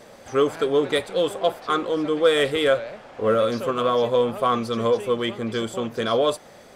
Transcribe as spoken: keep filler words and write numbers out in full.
proof that will get us off and underway here. We're in front of our home fans and hopefully we can do something. I was